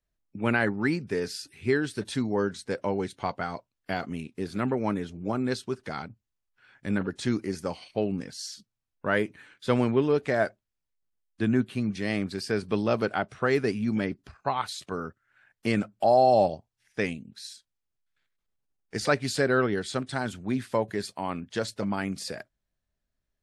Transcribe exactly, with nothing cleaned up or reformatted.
when I read this, here's the two words that always pop out at me is number one is oneness with God. And number two is the wholeness, right? So when we look at the New King James, it says, beloved, I pray that you may prosper in all things. It's like you said earlier, sometimes we focus on just the mindset.